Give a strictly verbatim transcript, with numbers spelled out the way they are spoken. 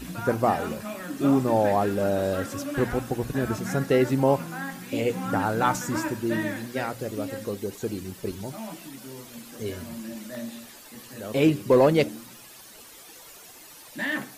intervallo, uno al poco prima del sessantesimo e dall'assist di Vignato è arrivato il gol di Orsolini, il primo, e, e il Bologna